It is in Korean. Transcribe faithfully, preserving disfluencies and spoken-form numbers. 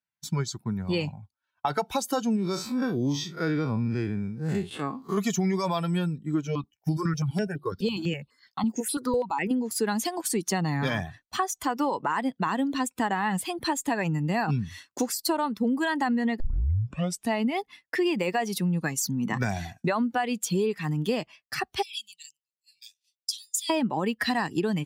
숨어 있었군요. 예. 아까 파스타 종류가 삼백오십 가지가 넘는데 이랬는데 그렇죠. 그렇게 종류가 많으면 이거 저 구분을 좀 해야 될 것 같아요. 예, 예. 아니 국수도 말린 국수랑 생국수 있잖아요. 네. 파스타도 마른, 마른 파스타랑 생파스타가 있는데요. 음. 국수처럼 동그란 단면을 파스타에는 크게 네 가지 종류가 있습니다. 네. 면발이 제일 가는 게 카펠린이라는 천사의 머리카락 이런 애